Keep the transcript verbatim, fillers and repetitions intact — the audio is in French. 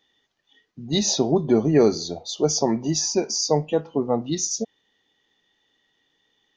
dix route de Rioz, soixante-dix, cent quatre-vingt-dix